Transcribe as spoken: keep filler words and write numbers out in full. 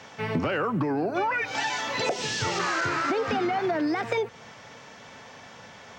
They're great! Think they learned their lesson?